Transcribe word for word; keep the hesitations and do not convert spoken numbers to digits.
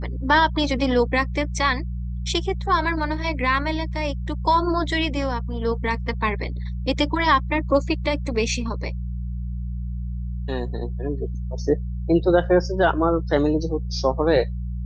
বা আপনি যদি লোক রাখতে চান, সেক্ষেত্রে আমার মনে হয় গ্রাম এলাকায় একটু কম মজুরি দিয়েও আপনি লোক রাখতে পারবেন। এতে করে আপনার প্রফিটটা একটু বেশি হবে। হ্যাঁ হ্যাঁ হ্যাঁ, বুঝতে পারছি। কিন্তু দেখা গেছে যে আমার ফ্যামিলি যেহেতু শহরে,